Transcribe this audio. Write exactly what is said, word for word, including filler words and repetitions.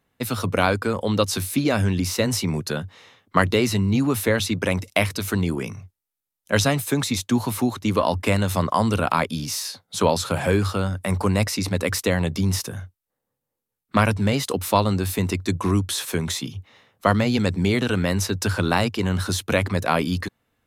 even gebruiken omdat ze via hun licentie moeten, maar deze nieuwe versie brengt echte vernieuwing. Er zijn functies toegevoegd die we al kennen van andere A I's, zoals geheugen en connecties met externe diensten. Maar het meest opvallende vind ik de Groups-functie, waarmee je met meerdere mensen tegelijk in een gesprek met A I kunt.